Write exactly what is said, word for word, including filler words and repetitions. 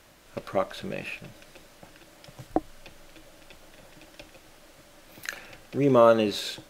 approximation. Riemann is